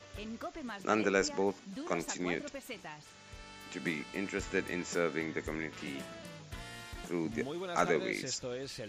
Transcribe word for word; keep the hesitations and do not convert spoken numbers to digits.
Nonetheless, both continued to be interested in serving the community through the other ways.